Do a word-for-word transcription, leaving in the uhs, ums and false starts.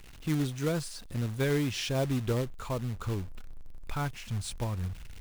He was dressed in a very shabby dark cotton coat, patched and spotted.